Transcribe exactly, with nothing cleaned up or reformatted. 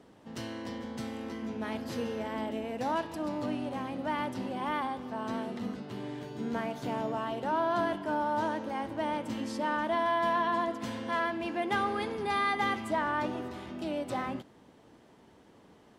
Mae'r tria'r o'r dwyrain wedi hedfan. Mae'r llawer o'r gogledd wedi siarad am i fy nywynedd ar daith gyda'n